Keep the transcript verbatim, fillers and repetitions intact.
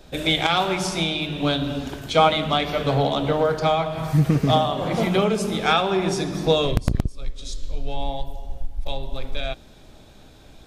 In the alley scene when Johnny and Mike have the whole underwear talk, um, if you notice the alley is enclosed, so it's like just a wall followed like that.